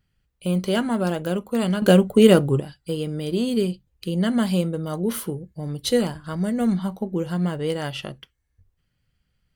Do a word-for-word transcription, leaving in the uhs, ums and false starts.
Ente y'amabara garikwera n'agarikwiragura eyemereire eine amahembe magufu, omukira hamwe n'omuhaka oguriho amabeere ashatu.